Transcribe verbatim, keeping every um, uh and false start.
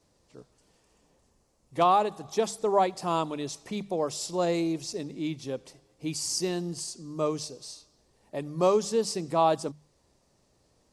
God, at the, just the right time, when his people are slaves in Egypt, he sends Moses. And Moses, in God's